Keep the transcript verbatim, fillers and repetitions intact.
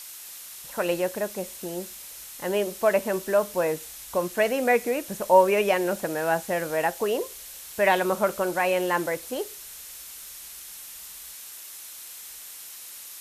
Híjole, yo creo que sí. A mí, por ejemplo, pues con Freddie Mercury, pues obvio ya no se me va a hacer ver a Queen, pero a lo mejor con Ryan Lambert sí.